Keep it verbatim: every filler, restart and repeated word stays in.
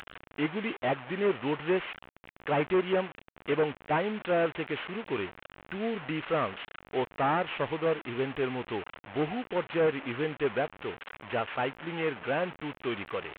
এগুলি একদিনের road race, ক্রাইটেরিয়াম এবং টাইম ট্রায়াল থেকে শুরু করে ট্যুর ডি ফ্রান্স ও তার সহোদর ইভেন্টের মতো বহু পর্যায়ের ইভেন্টে ব্যাপ্ত, যা সাইক্লিংয়ের গ্র্যান্ড ট্যুর তৈরি করে।